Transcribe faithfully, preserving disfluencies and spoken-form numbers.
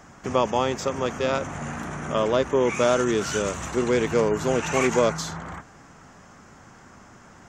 About buying something like that, uh, LiPo battery is a good way to go. It was only twenty bucks.